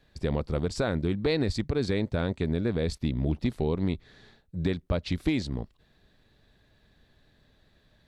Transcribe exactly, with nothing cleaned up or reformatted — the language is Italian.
stiamo attraversando. Il bene si presenta anche nelle vesti multiformi del pacifismo.